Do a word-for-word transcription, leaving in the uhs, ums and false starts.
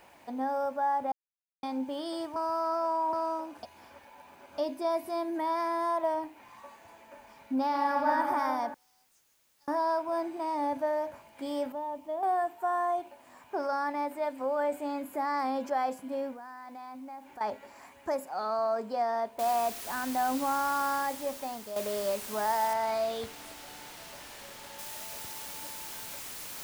nobody can be wrong. It doesn't matter. Now I have. I would never give up the fight. Long as a voice inside tries to run and the fight. Place all your bets on the one you think it is right.